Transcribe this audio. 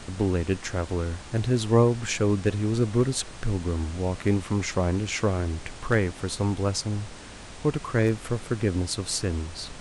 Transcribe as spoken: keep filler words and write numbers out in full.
a belated traveler, and his robe showed that he was a Buddhist pilgrim walking from shrine to shrine to pray for some blessing or to crave for forgiveness of sins.